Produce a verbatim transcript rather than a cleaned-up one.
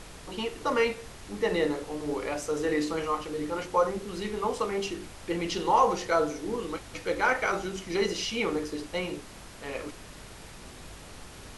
E também entender, né, como essas eleições norte-americanas podem, inclusive, não somente permitir novos casos de uso, mas pegar casos de uso que já existiam, né, que vocês têm é,